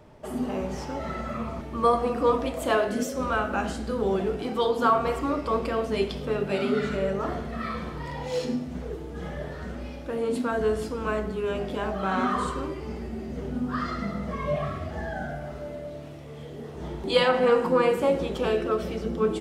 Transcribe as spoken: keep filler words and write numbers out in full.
É isso. Vou vir com o pincel de esfumar abaixo do olho e vou usar o mesmo tom que eu usei, que foi o berinjela. Pra gente fazer esfumadinho aqui abaixo. E eu venho com esse aqui, que é o que eu fiz o pontinho.